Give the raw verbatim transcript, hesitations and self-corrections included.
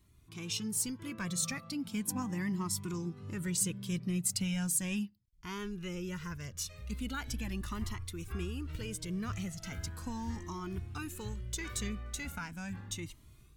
simply by distracting kids while they're in hospital. Every sick kid needs T L C. And there you have it. If you'd like to get in contact with me, please do not hesitate to call on oh four two two, two five oh two three.